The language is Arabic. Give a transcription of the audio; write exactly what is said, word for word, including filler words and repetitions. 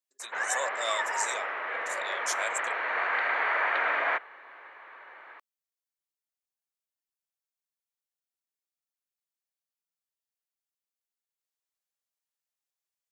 فظ آه، فظيع. متخ مش عارف كده.